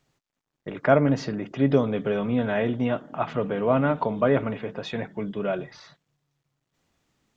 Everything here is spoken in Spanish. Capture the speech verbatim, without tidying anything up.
El Carmen es el distrito donde predomina la etnia afroperuana con varias manifestaciones culturales.